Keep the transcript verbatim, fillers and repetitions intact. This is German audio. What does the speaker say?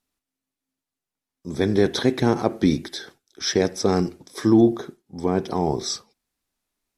Wenn der Trecker abbiegt, schert sein Pflug weit aus.